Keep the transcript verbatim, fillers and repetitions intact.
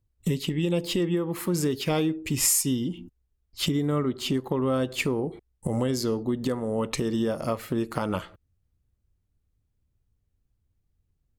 Ekibiina ky'ebyobufuzi ekya U P C kirina olukiiko lwakyo omwezi ogujja mu wooteeri ya Africana.